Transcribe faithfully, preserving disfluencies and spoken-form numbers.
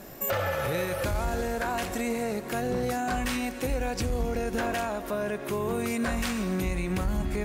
हे काल रात्रि है कल्याणी, तेरा जोड़ धरा पर कोई नहीं, मेरी माँ के